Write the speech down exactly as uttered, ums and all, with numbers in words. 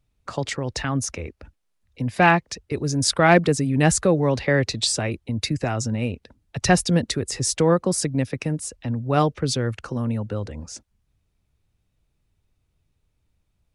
cultural townscape. In fact, it was inscribed as a UNESCO World Heritage Site in two thousand eight, a testament to its historical significance and well-preserved colonial buildings.